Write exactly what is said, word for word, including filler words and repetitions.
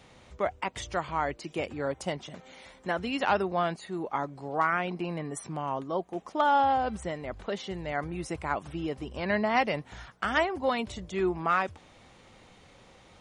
extra hard to get your attention. Now, these are the ones who are grinding in the small local clubs, and they're pushing their music out via the internet. And I am going to do my